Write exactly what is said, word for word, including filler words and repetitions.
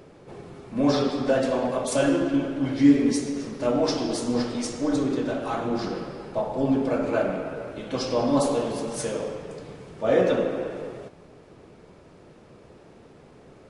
может дать вам абсолютную уверенность того, что вы сможете использовать это оружие по полной программе, и то, что оно остается целым. Поэтому